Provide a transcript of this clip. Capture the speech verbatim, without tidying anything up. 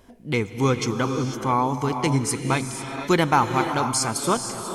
để vừa chủ động ứng phó với tình hình dịch bệnh, vừa đảm bảo hoạt động sản xuất,